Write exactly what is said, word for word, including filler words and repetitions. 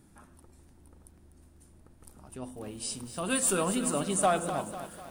好，就回心。所以水溶性、脂溶性稍微不同。